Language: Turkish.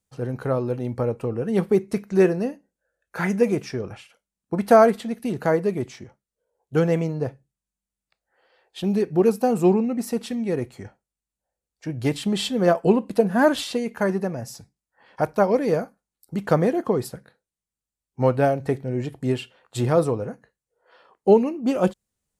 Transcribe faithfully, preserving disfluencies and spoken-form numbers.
kralların, imparatorların yapıp ettiklerini kayda geçiyorlar. Bu bir tarihçilik değil, kayda geçiyor. Döneminde. Şimdi buradan zorunlu bir seçim gerekiyor. Çünkü geçmişini veya olup biten her şeyi kaydedemezsin. Hatta oraya bir kamera koysak, modern teknolojik bir cihaz olarak, onun bir